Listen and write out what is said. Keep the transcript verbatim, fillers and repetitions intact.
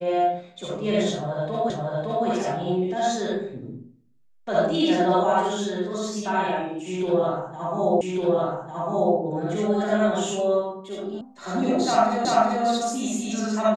酒店什么的都会什么的都会讲英语，但是本地人的话就是都是西班牙语居多了，然后居多了，然后我们就会跟他们说，就很友善，就像这个是 C C， 就是他们